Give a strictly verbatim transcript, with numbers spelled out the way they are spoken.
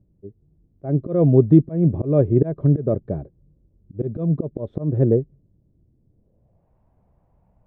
ତାଙ୍କର ମୁଦି ପାଇଁ ଭଲ ହୀରା ଖଣ୍ଡେ ଦରକାର। ବେଗମଙ୍କ ପସନ୍ଦ ହେଲେ